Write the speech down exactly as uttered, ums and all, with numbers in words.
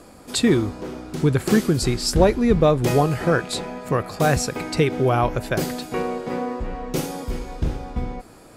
two. With a frequency slightly above one hertz for a classic tape wow effect.